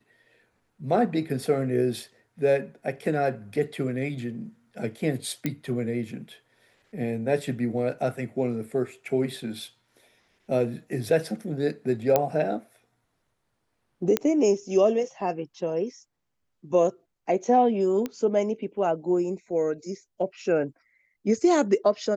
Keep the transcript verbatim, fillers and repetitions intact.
My big concern is that I cannot get to an agent. I can't speak to an agent, and that should be one. I think one of the first choices. Uh, is that something that that y'all have? The thing is, you always have a choice, but I tell you, so many people are going for this option. You still have the option